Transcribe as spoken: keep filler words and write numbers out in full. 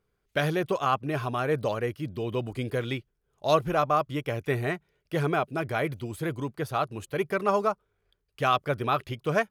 پہلے تو آپ نے ہمارے دورے کی دو دو بکنگ کر لی اور پھر اب آپ یہ کہتے ہیں کہ ہمیں اپنا گائیڈ دوسرے گروپ کے ساتھ مشترک کرنا ہوگا۔ کیا آپ کا دماغ ٹھیک تو ہے؟